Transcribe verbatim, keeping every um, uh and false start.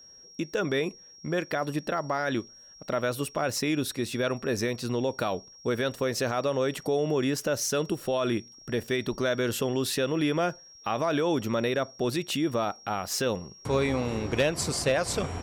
e também mercado de trabalho, através dos parceiros que estiveram presentes no local. O evento foi encerrado à noite com o humorista Santo Fole. O prefeito Cleberson Luciano Lima avaliou de maneira positiva a ação. Foi um grande sucesso.